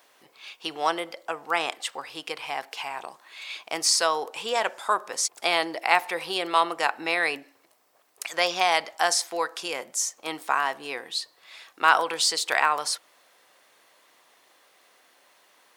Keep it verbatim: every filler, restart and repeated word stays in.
He wanted a ranch where he could have cattle. And so he had a purpose. And after he and Mama got married, they had us four kids in five years. My older sister, Alice,